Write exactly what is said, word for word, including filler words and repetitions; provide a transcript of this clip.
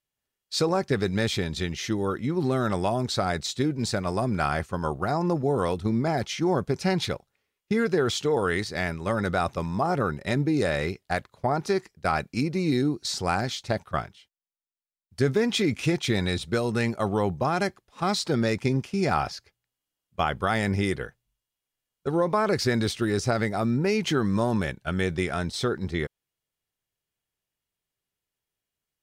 Selective admissions ensure you learn alongside students and alumni from around the world who match your potential. Hear their stories and learn about the modern M B A at quantic.edu slash TechCrunch. Da Vinci Kitchen is building a robotic pasta-making kiosk. By Brian Heater. The robotics industry is having a major moment amid the uncertainty